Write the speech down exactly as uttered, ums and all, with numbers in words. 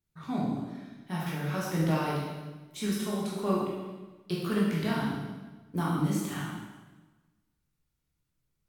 home after her husband died, she was told, quote, "It couldn't be done. Not in this town."